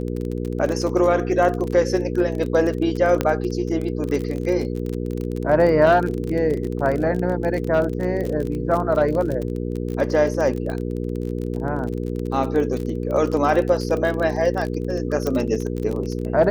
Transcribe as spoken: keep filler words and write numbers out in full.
अरे शुक्रवार की रात को कैसे निकलेंगे? पहले वीजा और बाकी चीजें भी तो देखेंगे। अरे यार, ये थाईलैंड में मेरे ख्याल से वीजा ऑन अराइवल है। अच्छा, ऐसा है क्या? हाँ हाँ, फिर तो ठीक है। और तुम्हारे पास समय में है ना? कितने दिन का समय दे सकते हो इसमें? अरे